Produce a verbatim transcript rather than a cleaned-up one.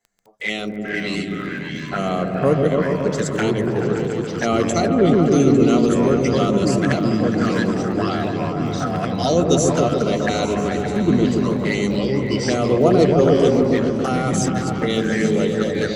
and the uh, program, which is kind of cool. Now, I tried to include, when I was working on this, and I haven't worked on it for a while, all of the stuff that I had in my two-dimensional game. Now, the one I built in, in class is brand new. I